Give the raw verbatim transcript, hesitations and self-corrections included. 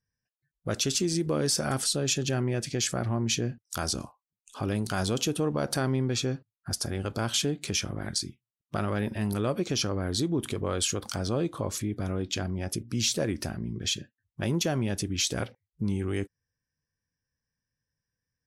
و چه چیزی باعث افزایش جمعیت کشورها میشه؟ غذا. حالا این غذا چطور باید تامین بشه؟ از طریق بخش کشاورزی. بنابراین انقلاب کشاورزی بود که باعث شد غذای کافی برای جمعیت بیشتری تامین بشه و این جمعیت بیشتر نیروی